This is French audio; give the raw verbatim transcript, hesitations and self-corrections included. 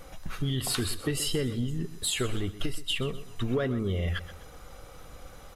Il se spécialise sur les questions douanières.